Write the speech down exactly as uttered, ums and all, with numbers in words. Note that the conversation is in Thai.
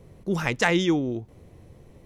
กูหายใจอยู่